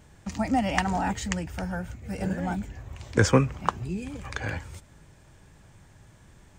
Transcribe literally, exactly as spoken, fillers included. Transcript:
Appointment at Animal Action League for her for the end of the month. This one? Yeah. Okay.